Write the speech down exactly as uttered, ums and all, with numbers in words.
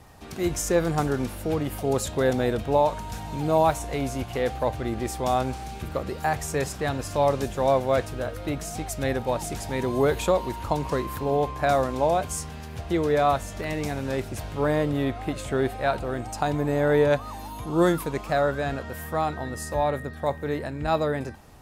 Big seven hundred forty-four square metre block, nice easy care property this one. You've got the access down the side of the driveway to that big six metre by six metre workshop with concrete floor, power and lights. Here we are standing underneath this brand new pitched roof outdoor entertainment area. Room for the caravan at the front on the side of the property, another entertainment